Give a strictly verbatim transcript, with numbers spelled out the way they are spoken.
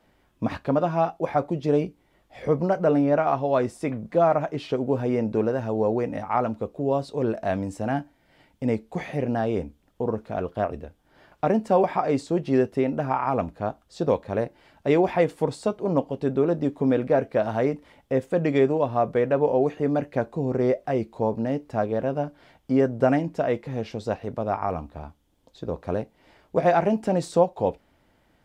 maxkamadaha waxaa ku jiray xubno dhalinyaro ah oo ay si gaar ah isha ugu hayeen dowladaha waaweyn ee caalamka kuwaas oo la aaminsanaa inay ku xirnaayeen ururka Al-Qaacida. Arrinta waxa ay soo jiidatay indhaha caalamka sidoo kale ay waxay fursad u noqotay dowladii ku meel gaarka ahayd ee fadhigeedu ahaa Baydhabo oo wixii markaa ka horeeyay ay koobneed taageerada iyo danaynta ay ka hesho saaxiibada caalamka. Sidoo kale waxay arrintani soo koob